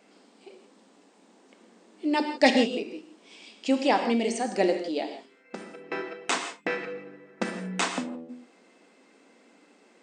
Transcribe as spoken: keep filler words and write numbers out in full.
ना कहीं पे भी, क्योंकि आपने मेरे साथ गलत किया है।